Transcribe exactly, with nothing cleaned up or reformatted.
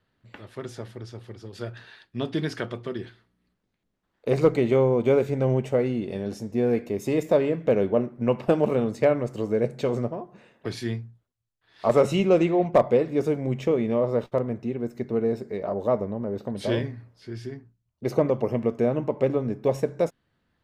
A fuerza, a fuerza, a fuerza. O sea, no tiene escapatoria. Es lo que yo, yo defiendo mucho ahí, en el sentido de que sí está bien, pero igual no podemos renunciar a nuestros derechos, ¿no? Pues sí. O sea, sí lo digo un papel, yo soy mucho y no vas a dejar mentir, ves que tú eres eh, abogado, ¿no? Me habías Sí, comentado. sí, sí. Es cuando, por ejemplo, te dan un papel donde tú aceptas